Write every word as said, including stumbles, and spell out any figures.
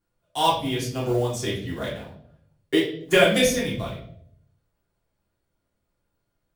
obvious number one safety right now. It, did I miss anybody?